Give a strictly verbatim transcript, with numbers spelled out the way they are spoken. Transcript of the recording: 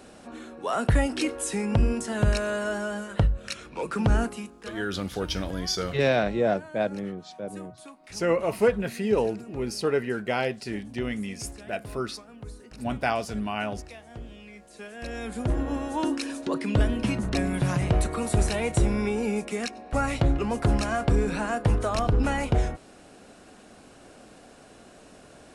Years, unfortunately, so yeah, yeah, bad news, bad news. So A Foot in the Field was sort of your guide to doing these that first one thousand miles.